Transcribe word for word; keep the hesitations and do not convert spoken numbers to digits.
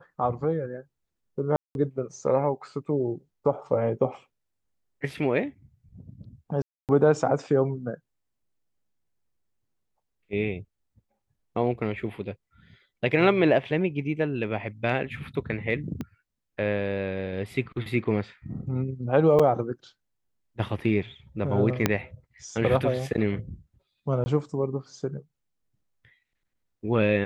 حرفيا يعني. فيلم حلو جدا الصراحة، وقصته تحفة يعني تحفة. اسمه ايه؟ بضع ساعات في يوم ما. ايه، او ممكن اشوفه ده. لكن انا من الافلام الجديده اللي بحبها اللي شفته كان حلو، آه سيكو سيكو مثلا. مم، حلو قوي على فكرة. ده خطير، ده موتني آه، ضحك. انا شفته الصراحة في يعني. السينما. وأنا شفته برضه في السينما.